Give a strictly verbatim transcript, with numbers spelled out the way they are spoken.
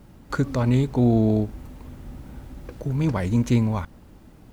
คือตอนนี้กูกูไม่ไหวจริงๆว่ะ